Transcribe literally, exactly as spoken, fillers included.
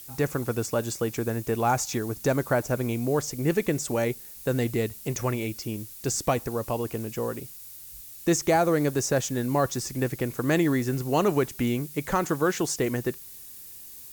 different for this legislature than it did last year, with Democrats having a more significant sway than they did in twenty eighteen, despite the Republican majority. This gathering of the session in March is significant for many reasons, one of which being a controversial statement that